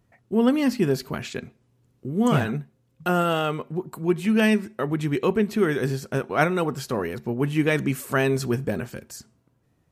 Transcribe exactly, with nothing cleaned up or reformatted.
Well, let me ask you this question. One, yeah. um, w- would you guys, or would you be open to, or is this, uh, I don't know what the story is, but would you guys be friends with benefits?